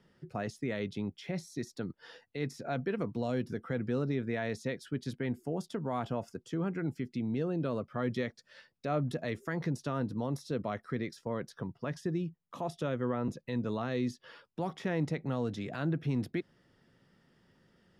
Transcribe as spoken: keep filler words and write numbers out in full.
replace the ageing CHESS system. It's a bit of a blow to the credibility of the A S X, which has been forced to write off the two hundred fifty million dollars project, dubbed a Frankenstein's monster by critics for its complexity, cost overruns and delays. Blockchain technology underpins Bitcoin